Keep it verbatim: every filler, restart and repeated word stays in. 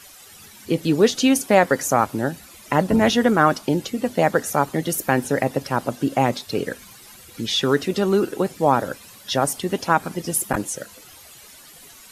If you wish to use fabric softener, add the measured amount into the fabric softener dispenser at the top of the agitator. Be sure to dilute with water just to the top of the dispenser.